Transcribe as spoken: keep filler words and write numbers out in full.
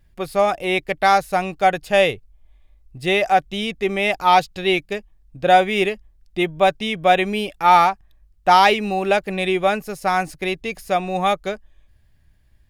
रूपसँ एकटा सङ्कर छै, जे अतीतमे ऑस्ट्रिक, द्रविड़, तिब्बती बर्मी आ ताइ मूलक नृवंश सांस्कृतिक समूहक।